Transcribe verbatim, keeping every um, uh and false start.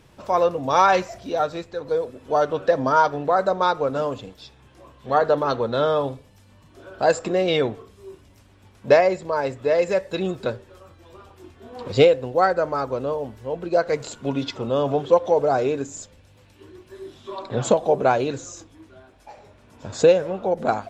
falando mais, que às vezes guardou até mágoa. Não guarda mágoa não, gente. Não guarda mágoa não. Faz que nem eu. dez mais dez é trinta. Gente, não guarda mágoa não. Vamos brigar com esses políticos não. Vamos só cobrar eles. Vamos só cobrar eles. Tá certo? Vamos cobrar.